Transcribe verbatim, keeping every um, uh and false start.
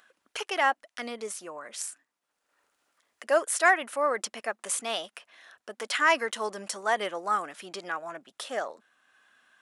Pick it up, and it is yours." The goat started forward to pick up the snake, but the tiger told him to let it alone if he did not want to be killed.